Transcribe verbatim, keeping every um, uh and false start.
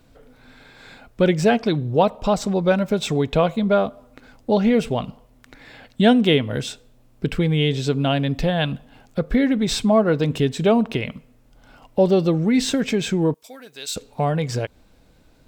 But exactly what possible benefits are we talking about? Well, here's one. Young gamers, between the ages of nine and ten, appear to be smarter than kids who don't game, although the researchers who reported this aren't exactly